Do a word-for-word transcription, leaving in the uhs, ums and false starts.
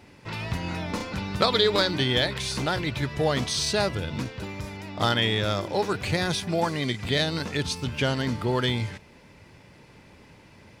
W M D X ninety-two point seven. On a uh, overcast morning again, it's the John and Gordy